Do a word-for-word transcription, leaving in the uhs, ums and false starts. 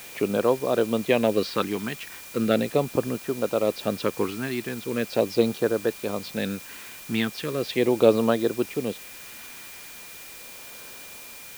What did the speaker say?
Ջուներով արևմտյան ավսալյո մեջ ընտանեկան բռնություն կատարած հանցագործներ իրենց ունեցած զենքերը պետք է հանձնեն Միացյալ Աշխարհի գազամագերբությունից